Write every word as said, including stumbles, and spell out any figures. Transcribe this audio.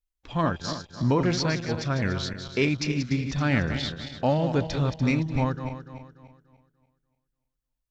Parts, motorcycle tires, A T V tires, all the top name part.